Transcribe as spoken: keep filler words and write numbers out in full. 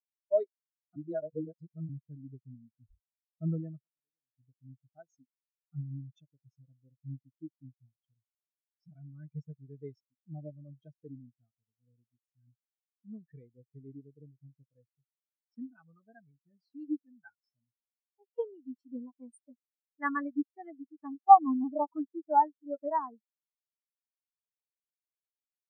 Poi inviare agli altri fanno mostrare i documenti. Quando gli hanno fatto vedere i documenti falsi, hanno minacciato che sarebbero finiti tutti in carcere. Saranno anche stati tedeschi, ma avevano già sperimentato le valori egiziane. Non credo che li rivedremo tanto presto. Sembravano veramente ansiosi che andarsene. E che mi dici della peste? La maledizione di Tutankhamon avrà colpito altri operai.